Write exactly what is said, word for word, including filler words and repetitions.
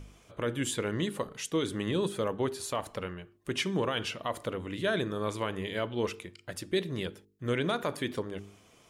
Продюсеры «Мифа», что изменилось в работе с авторами? Почему раньше авторы влияли на название и обложки, а теперь нет? Но Ренат ответил мне: